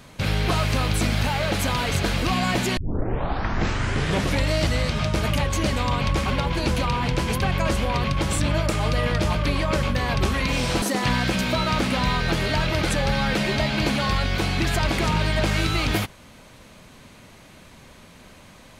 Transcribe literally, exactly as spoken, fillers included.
Welcome to paradise. All I did, not fitting in, not catching on. I'm not the guy, this bad guy's one. Sooner or later, I'll be your memory. Sad, but I'm gone like a Labrador. You let me on, at least I've got it every evening.